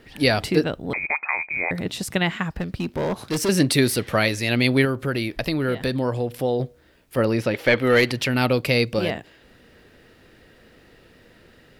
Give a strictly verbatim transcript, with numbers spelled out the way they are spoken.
yeah, to th- the it's just going to happen, people. This isn't too surprising. I mean, we were pretty, I think we were yeah. a bit more hopeful for at least like February to turn out okay, but yeah.